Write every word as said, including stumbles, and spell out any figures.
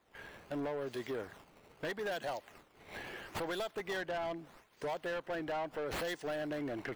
and lowered the gear. Maybe that helped. So we left the gear down, brought the airplane down for a safe landing, and